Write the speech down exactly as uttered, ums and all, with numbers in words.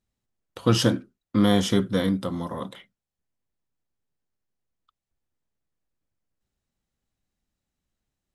تخش. ماشي، ابدأ انت المرة دي.